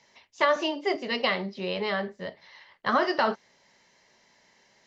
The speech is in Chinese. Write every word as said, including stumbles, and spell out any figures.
相信自己的感觉那样子，然后就导致